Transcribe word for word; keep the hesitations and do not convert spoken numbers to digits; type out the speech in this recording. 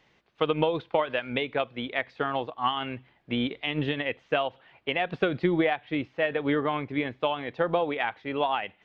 for the most part, that make up the externals on the engine itself. In episode two, we actually said that we were going to be installing the turbo. We actually lied.